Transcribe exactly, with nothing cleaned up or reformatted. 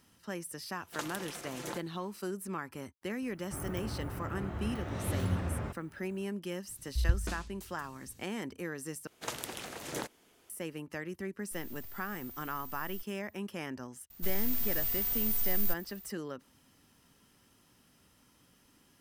place to shop for Mother's Day than Whole Foods Market. They're your destination for unbeatable savings, from premium gifts to show-stopping flowers and irresistible. Saving thirty-three percent with Prime on all body care and candles. Then get a fifteen stem bunch of tulips.